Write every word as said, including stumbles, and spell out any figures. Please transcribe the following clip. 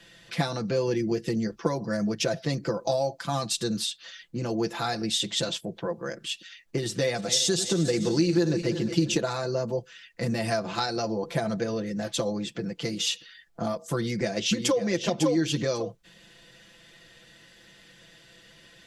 accountability within your program, which I think are all constants, you know, with highly successful programs, is they have a system they believe in that they can teach at a high level, and they have high level accountability. And that's always been the case uh, for you guys. You told me a couple years ago